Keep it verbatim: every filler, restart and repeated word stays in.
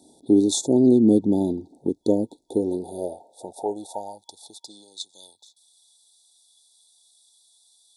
He was a strongly made man with dark curling hair, from forty-five to fifty years of age.